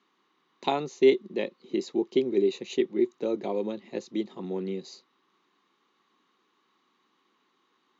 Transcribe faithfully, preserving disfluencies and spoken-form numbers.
Tan said that his working relationship with the government has been harmonious